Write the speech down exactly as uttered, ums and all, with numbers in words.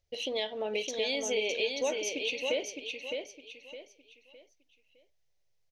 de finir ma maîtrise. Et, et toi, qu'est-ce que tu fais? Qu'est-ce que tu fais? Qu'est-ce que tu fais? Qu'est-ce que tu fais? Qu'est-ce que tu fais?